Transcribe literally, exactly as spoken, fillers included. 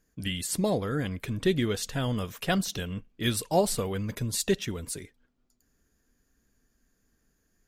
The smaller and contiguous town of Kempston is also in the constituency.